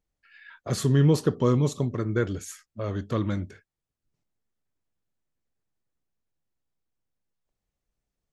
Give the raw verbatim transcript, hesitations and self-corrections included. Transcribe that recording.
Asumimos que podemos comprenderles habitualmente.